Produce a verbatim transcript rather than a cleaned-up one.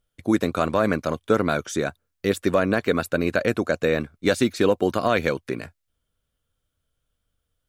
Ei kuitenkaan vaimentanut törmäyksiä, esti vain näkemästä niitä etukäteen ja siksi lopulta aiheutti ne.